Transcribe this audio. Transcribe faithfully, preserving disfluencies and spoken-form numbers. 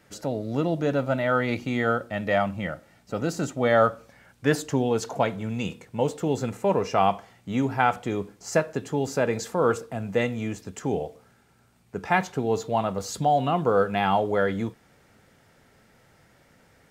still a little bit of an area here and down here. So this is where this tool is quite unique. Most tools in Photoshop, you have to set the tool settings first and then use the tool. The patch tool is one of a small number now where you